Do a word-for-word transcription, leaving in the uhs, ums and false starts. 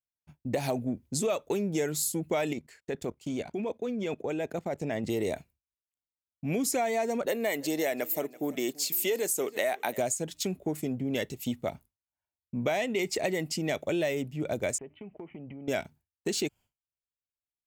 da hagu zuwa ƙungiyar Super League ta Turkiyya kuma ƙungiyar ƙwallon ƙafa ta Najeriya. Musa ya zama ɗan Najeriya na farko da ya ci fiye da sau ɗaya a gasar cin kofin duniya ta FIFA, bayan da ya ci Argentina ƙwallaye biyu a gasar cin kofin duniya ta shekara